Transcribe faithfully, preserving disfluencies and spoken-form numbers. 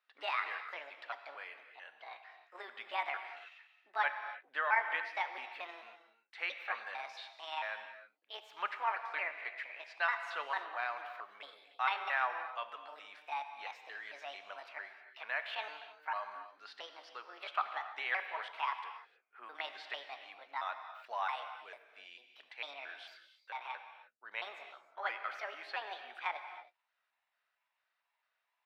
Yeah, They're clearly tucked away and, and uh, glued together. But, but there are bits that we can take from this, and it's much more a clear picture. It's not so unwound for me. I'm now of the belief that, yes, there is a military connection from the statements that we just talked about. The Air Force captain who made the statement he would not fly with the containers that had remains in them. Oh, wait, are so you're saying that you've had a